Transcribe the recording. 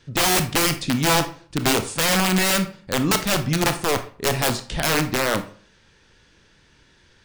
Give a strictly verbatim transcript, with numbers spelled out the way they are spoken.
Dad gave to you to be a family man, and look how beautiful it has carried down.